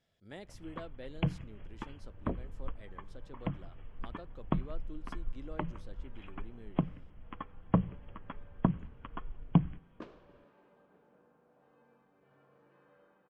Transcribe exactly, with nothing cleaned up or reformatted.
Maxvida balanced nutrition supplement for एडल्ट्साचे बदला म्हाका कपिवा तुलसी गिलोय ज्यूसाची delivery मेळ्ळी.